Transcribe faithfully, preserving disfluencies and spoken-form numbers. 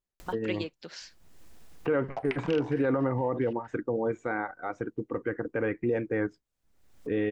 más Eh, proyectos. Creo que eso sería lo mejor, digamos, hacer como esa, hacer tu propia cartera de clientes,